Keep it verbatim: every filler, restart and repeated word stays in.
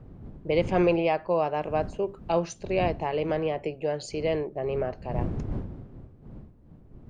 Bere familiako adar batzuk Austria eta Alemaniatik joan ziren Danimarkara.